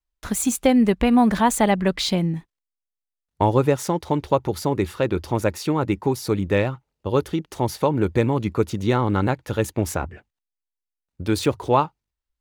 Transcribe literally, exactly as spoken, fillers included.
système de paiement grâce à la blockchain. En reversant trente-trois pour cent des frais de transaction à des causes solidaires, Retrip transforme le paiement du quotidien en un acte responsable. De surcroît,